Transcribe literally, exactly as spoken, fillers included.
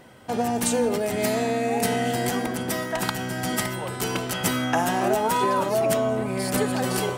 About doing it. I don't feel